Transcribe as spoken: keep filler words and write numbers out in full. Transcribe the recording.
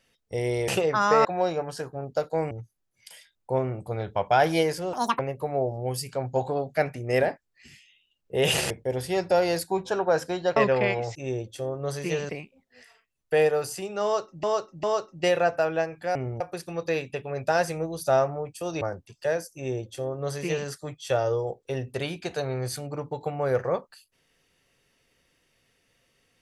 Eh, Ah, como digamos se junta con, con, con el papá y eso, pone como música un poco cantinera. Eh, pero sí, él todavía escucha, lo que pasa es que ya, ok, pero sí, sí, de hecho, no sé si es, sí. pero sí, no, no, no, de Rata Blanca, mm, pues como te, te comentaba, sí me gustaba mucho de románticas, y de hecho, no sé si has Sí. escuchado El Tri, que también es un grupo como de rock.